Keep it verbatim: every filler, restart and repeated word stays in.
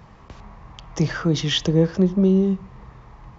ты хочешь трахнуть меня